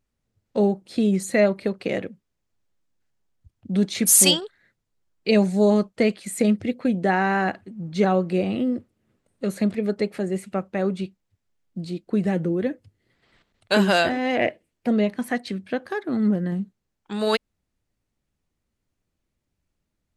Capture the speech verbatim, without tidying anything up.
Ou que isso é o que eu quero? Do tipo, Sim, eu vou ter que sempre cuidar de alguém, eu sempre vou ter que fazer esse papel de, de cuidadora. Isso aham, é também é cansativo pra caramba, né? muito.